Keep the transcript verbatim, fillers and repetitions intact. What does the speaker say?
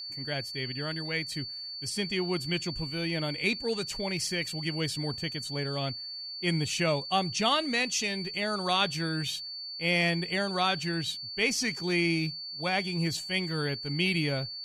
Congrats, David. You're on your way to the Cynthia Woods Mitchell Pavilion on April the twenty-sixth. We'll give away some more tickets later on in the show. Um, John mentioned Aaron Rodgers, and Aaron Rodgers basically wagging his finger at the media